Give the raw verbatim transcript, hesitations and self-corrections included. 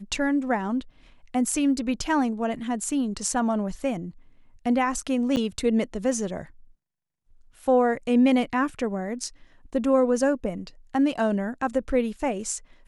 turned round, and seemed to be telling what it had seen to someone within, and asking leave to admit the visitor. For a minute afterwards, the door was opened, and the owner of the pretty face